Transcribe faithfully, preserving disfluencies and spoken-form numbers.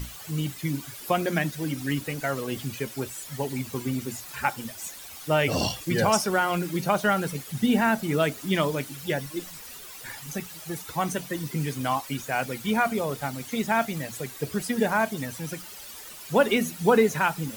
need to fundamentally rethink our relationship with what we believe is happiness. Like oh, we yes. toss around, we toss around this like, be happy. Like, you know, like, yeah, it, it's like this concept that you can just not be sad. Like be happy all the time, like chase happiness, like the pursuit of happiness. And it's like, what is, what is happiness?